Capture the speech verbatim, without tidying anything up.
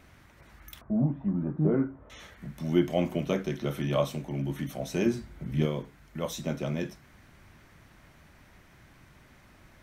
Ou, si vous êtes seul, vous pouvez prendre contact avec la Fédération colombophile française via leur site internet